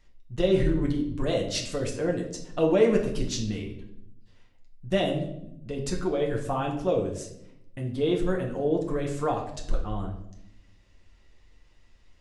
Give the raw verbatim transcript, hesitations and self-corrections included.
They who would eat bread should first earn it. Away with the kitchen maid. Then they took away her fine clothes and gave her an old grey frock to put on.